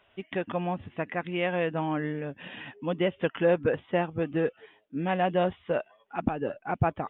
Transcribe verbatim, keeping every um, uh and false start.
commence sa carrière dans le modeste club serbe de Mladost Apata.